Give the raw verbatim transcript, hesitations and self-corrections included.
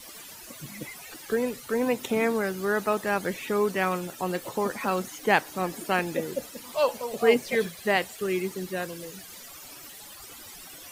Bring, bring the cameras. We're about to have a showdown on the courthouse steps on Sunday. oh, oh, Place oh. your bets, ladies and gentlemen.